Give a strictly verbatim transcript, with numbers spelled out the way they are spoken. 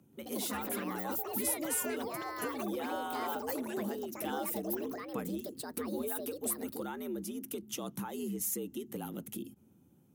Shot from my ass, business में हल्का फिर पढ़ी गोया कि उसने कुरान मजीद के चौथाई हिस्से की तिलावत की।